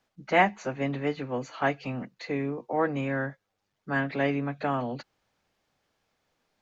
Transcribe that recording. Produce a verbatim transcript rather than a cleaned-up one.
Deaths of individuals hiking to or near Mount Lady Macdonald.